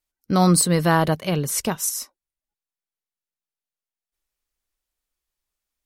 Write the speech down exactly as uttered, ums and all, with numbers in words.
Någon som är värd att älskas.